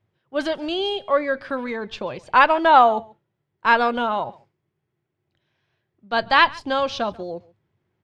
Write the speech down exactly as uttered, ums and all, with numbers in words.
Was it me or your career choice? I don't know. I don't know. But that snow shovel